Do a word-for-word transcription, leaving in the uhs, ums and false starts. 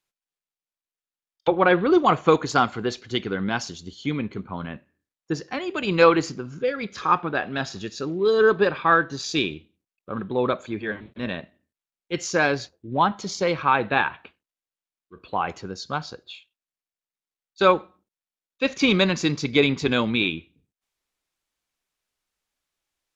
But what I really want to focus on for this particular message, the human component, does anybody notice at the very top of that message, it's a little bit hard to see, but I'm going to blow it up for you here in a minute. It says, want to say hi back, reply to this message. So fifteen minutes into getting to know me,